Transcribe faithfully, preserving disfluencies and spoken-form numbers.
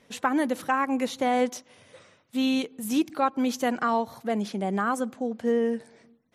spannende Fragen gestellt. Wie sieht Gott mich denn auch, wenn ich in der Nase popel?